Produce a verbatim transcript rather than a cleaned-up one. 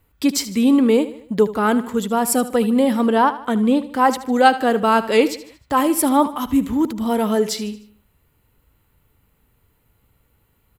किछु दिनमे दोकान खुजबासँ पहिने हमरा अनेक काज पूरा करबाक अछि ताहिसँ हम अभिभूत भऽ रहल छी।